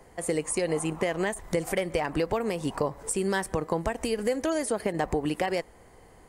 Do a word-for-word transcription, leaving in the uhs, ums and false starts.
las elecciones internas del Frente Amplio por México. Sin más por compartir, dentro de su agenda pública,